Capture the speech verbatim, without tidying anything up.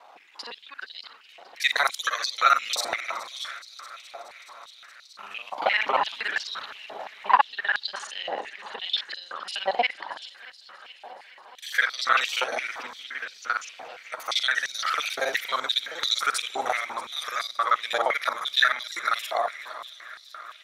Wahrscheinlich